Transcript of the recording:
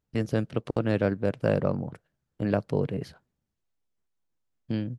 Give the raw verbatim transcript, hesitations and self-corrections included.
Piensa en proponer al verdadero amor, en la pobreza. Mm.